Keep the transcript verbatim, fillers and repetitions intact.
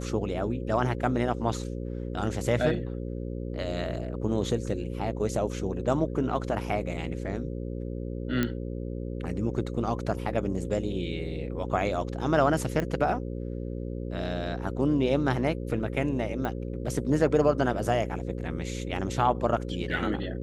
شغلي قوي لو انا هكمل هنا في مصر، لو انا مش هسافر ايوه آه، اكون وصلت لحاجه كويسه قوي في شغلي. ده ممكن اكتر حاجه يعني، فاهم؟ امم يعني دي ممكن تكون اكتر حاجه بالنسبه لي واقعيه اكتر. اما لو انا سافرت بقى آه، هكون يا اما هناك في المكان، يا اما بس بنسبه كبيره برضه انا هبقى زيك على فكره، مش يعني مش هقعد بره كتير يعني. حاول انا يعني